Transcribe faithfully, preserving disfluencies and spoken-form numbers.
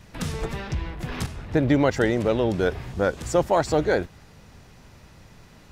Didn't do much reading, but a little bit. But so far, so good.